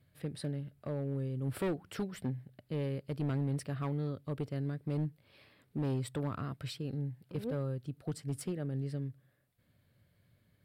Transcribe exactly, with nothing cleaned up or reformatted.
halvfemserne, og øh, nogle få tusind øh, af de mange mennesker havnede op i Danmark, men med store ar på sjælen, mm. efter de brutaliteter, man ligesom